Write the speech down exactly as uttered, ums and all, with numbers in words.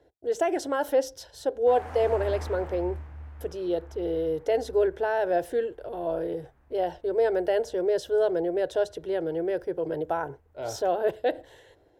Hvis der ikke er så meget fest, så bruger damerne heller ikke så mange penge. Fordi at øh, dansegulvet plejer at være fyldt, og øh, ja, jo mere man danser, jo mere sveder man, jo mere tørstig bliver man, jo mere køber man i baren. Ja. Så, øh,